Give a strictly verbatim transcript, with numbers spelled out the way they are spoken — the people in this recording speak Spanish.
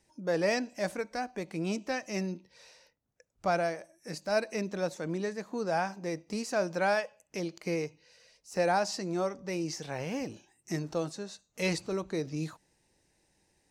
Belén, Éfrata, pequeñita, en, para estar entre las familias de Judá, de ti saldrá el que será Señor de Israel. Entonces, esto es lo que dijo